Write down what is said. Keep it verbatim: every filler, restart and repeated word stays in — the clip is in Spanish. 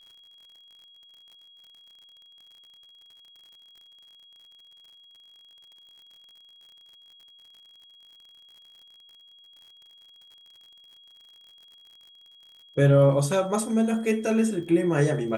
Pero, o sea, más o menos, ¿qué tal es el clima allá? Me